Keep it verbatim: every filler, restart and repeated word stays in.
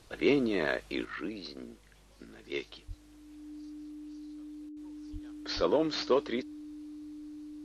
творение и жизнь навеки. Псалом сто тридцать.